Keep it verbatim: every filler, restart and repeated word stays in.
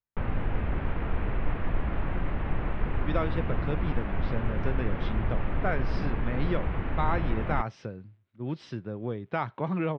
遇到一些本科毕的女生呢，真的有心动，但是没有八爷大神如此的伟大光荣。